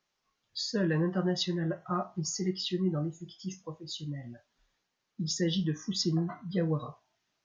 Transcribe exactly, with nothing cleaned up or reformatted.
Seul un international A est sélectionné dans l'effectif professionnel, il s'agit de Fousseni Diawara.